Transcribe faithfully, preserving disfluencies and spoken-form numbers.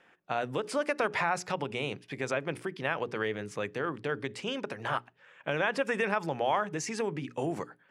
Uh, let's look at their past couple games because I've been freaking out with the Ravens. Like they're they're a good team, but they're not. And imagine if they didn't have Lamar, this season would be over.